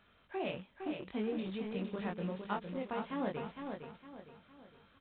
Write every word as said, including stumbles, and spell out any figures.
Pray, pray, which opinion did you think would have the most optimal vitality?